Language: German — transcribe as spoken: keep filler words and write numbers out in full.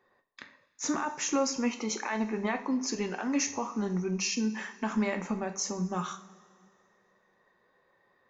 Zum Abschluss möchte ich eine Bemerkung zu den angesprochenen Wünschen nach mehr Information machen.